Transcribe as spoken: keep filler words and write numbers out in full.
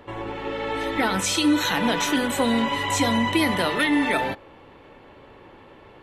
让清寒的春风将变得温柔。